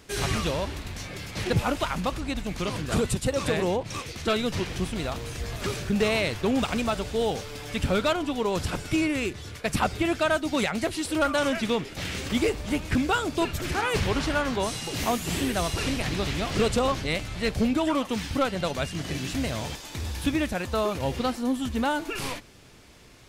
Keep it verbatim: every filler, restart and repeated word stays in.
바꾸죠. 근데 바로 또 안 바꾸기에도 좀 그렇습니다. 그렇죠. 체력적으로. 네. 자, 이건 좋, 좋습니다. 근데 너무 많이 맞았고 이제 결과론적으로 잡기를 그러니까 잡기를 깔아두고 양잡 실수를 한다는 지금 이게 이제 금방 또 사람의 버릇이라는 건 뭐 바운드 좋습니다만 바뀌는 게 아니거든요. 그렇죠. 예, 이제 공격으로 좀 풀어야 된다고 말씀을 드리고 싶네요. 수비를 잘했던 어, 쿠단스 선수지만